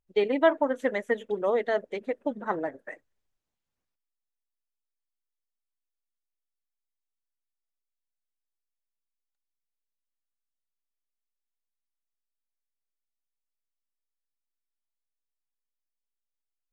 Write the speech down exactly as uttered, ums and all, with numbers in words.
Deliver করেছে মেসেজগুলো, এটা দেখে খুব ভালো লাগবে।